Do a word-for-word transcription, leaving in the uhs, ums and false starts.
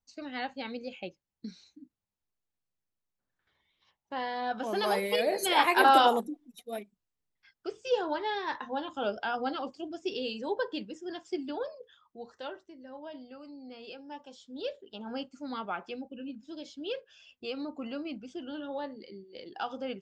مش فيهم هيعرف يعمل لي حاجه. فبس انا والله بس ممكن حاجة بتبقى اه لطيفة شوية. بصي، هو انا هو انا خلاص، هو انا قلت له بصي ايه، يا دوبك يلبسوا نفس اللون. واخترت اللي هو اللون يا اما كشمير، يعني هما يتفقوا مع بعض، يا اما كلهم يلبسوا كشمير، يا اما كلهم يلبسوا اللون اللي هو ال- ال- الاخضر